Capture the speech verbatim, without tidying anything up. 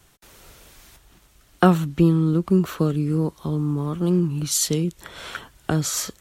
"I've been looking for you all morning," he said, as